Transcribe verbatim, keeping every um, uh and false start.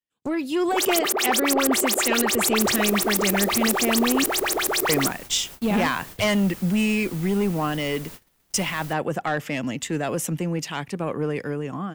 Were you like a everyone sits down at the same time for dinner kind of family? Very much. Yeah. Yeah. And we really wanted to have that with our family too. That was something we talked about really early on.